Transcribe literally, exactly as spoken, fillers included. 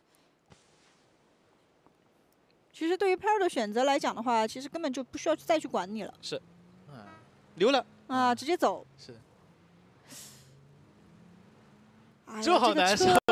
其实对于 pair 的选择来讲的话，其实根本就不需要再去管你了。是，啊，溜了啊，直接走。是。哎、这好难受。